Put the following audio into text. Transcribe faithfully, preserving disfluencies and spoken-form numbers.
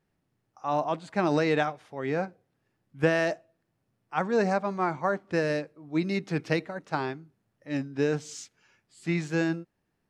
I'll, I'll just kind of lay it out for you, that I really have on my heart that we need to take our time in this season